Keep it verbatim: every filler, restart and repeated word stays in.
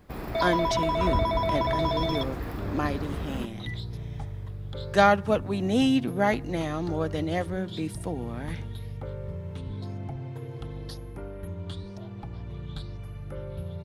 unto you and under your mighty hand. God, what we need right now more than ever before